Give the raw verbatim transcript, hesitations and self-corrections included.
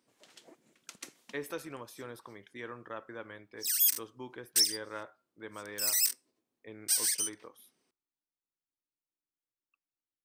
Estas innovaciones convirtieron rápidamente los buques de guerra de madera en obsoletos.